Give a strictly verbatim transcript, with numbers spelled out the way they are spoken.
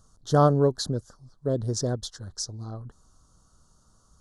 John Rokesmith read his abstracts aloud.